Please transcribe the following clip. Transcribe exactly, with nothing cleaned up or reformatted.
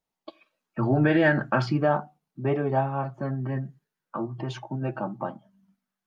Egun berean hasi da bero iragartzen den hauteskunde kanpaina.